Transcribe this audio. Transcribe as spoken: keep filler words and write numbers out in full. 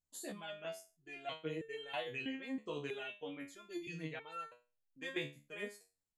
semanas de la, de la, del evento de la convención de Disney llamada D veintitrés,